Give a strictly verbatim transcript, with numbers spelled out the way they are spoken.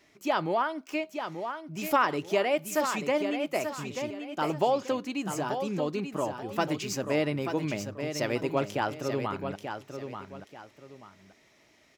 Permettiamo anche, anche di fare chiarezza di fare sui termini chiarezza tecnici, sui termini talvolta tecnici, utilizzati talvolta in modo improprio. Fateci sapere nei commenti se avete qualche altra domanda.